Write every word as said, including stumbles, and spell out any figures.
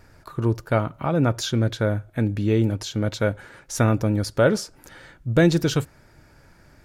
krótka, ale na trzy mecze N B A, na trzy mecze San Antonio Spurs. Będzie też